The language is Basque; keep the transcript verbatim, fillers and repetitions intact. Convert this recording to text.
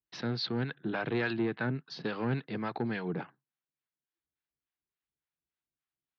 Esan zuen larrialdietan zegoen emakume hura.